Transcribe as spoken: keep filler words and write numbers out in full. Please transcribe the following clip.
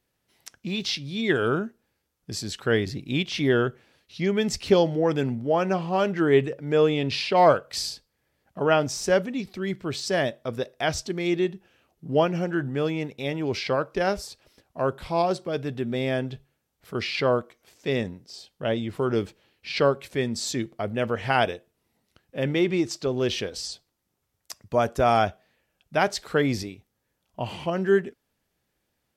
Each year, this is crazy, each year, humans kill more than one hundred million sharks. Around seventy-three percent of the estimated one hundred million annual shark deaths are caused by the demand for shark fins, right? You've heard of shark fin soup. I've never had it. And maybe it's delicious, but uh, that's crazy. A hundred,